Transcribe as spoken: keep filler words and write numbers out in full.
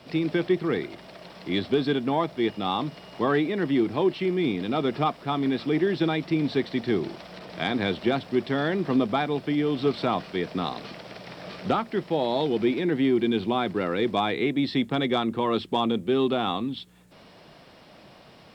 nineteen fifty-three. He's visited North Vietnam, where he interviewed Ho Chi Minh and other top communist leaders in nineteen sixty-two, and has just returned from the battlefields of South Vietnam. Doctor Fall will be interviewed in his library by A B C Pentagon correspondent Bill Downs